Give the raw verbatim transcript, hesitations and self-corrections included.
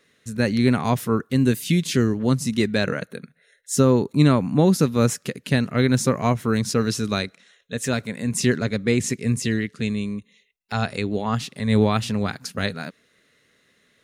that you're going to offer in the future once you get better at them. So, you know, most of us can, can are going to start offering services like, let's say like an interior, like a basic interior cleaning, uh, a wash and a wash and wax, right? Like,